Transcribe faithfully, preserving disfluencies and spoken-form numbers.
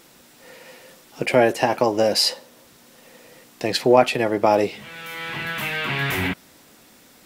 I'll try to tackle this. Thanks for watching, everybody.